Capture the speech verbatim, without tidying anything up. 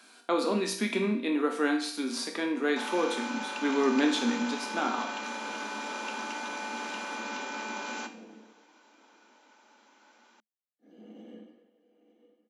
I was only speaking in reference to the second-rate fortunes we were mentioning just now.